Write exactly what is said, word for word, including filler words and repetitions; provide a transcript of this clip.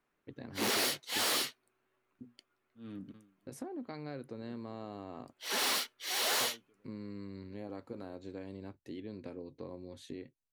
みたいな話が聞けて、うんうん、そういうの考えるとね、まあうーんいや楽な時代になっているんだろうとは思うし、